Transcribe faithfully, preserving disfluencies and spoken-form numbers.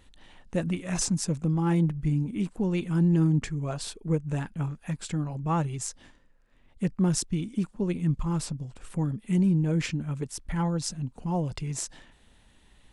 that the essence of the mind being equally unknown to us with that of external bodies, it must be equally impossible to form any notion of its powers and qualities,